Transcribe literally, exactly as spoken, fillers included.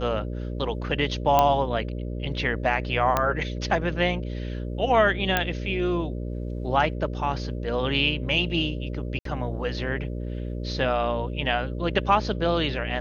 the little Quidditch ball, like, into your backyard type of thing. Or, you know, if you like the possibility, maybe you could become a wizard. So, you know, like, the possibilities are endless.